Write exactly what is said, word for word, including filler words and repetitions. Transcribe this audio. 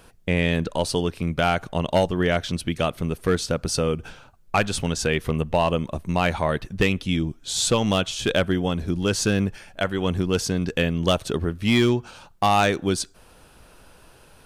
and also looking back on all the reactions we got from the first episode, I just want to say from the bottom of my heart, thank you so much to everyone who listened, everyone who listened and left a review. I was